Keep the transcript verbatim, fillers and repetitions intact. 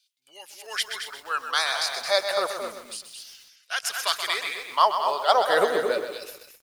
War forced people to wear masks and had curfews. That's a fucking idiot. Mount Book, I don't care who you're with.